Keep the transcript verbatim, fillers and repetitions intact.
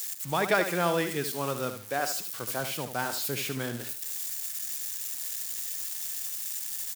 Mike Iaconelli is one of the best professional bass fishermen